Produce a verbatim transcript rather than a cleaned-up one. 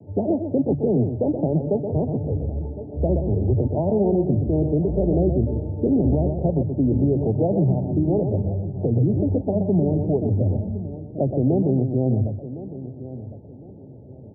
Why simple things, sometimes so complicated? Thankfully, with an auto owner's insurance independent agent, getting the right coverage for your vehicle doesn't have to be one of them. So you can decide the more important things, like remembering if you're on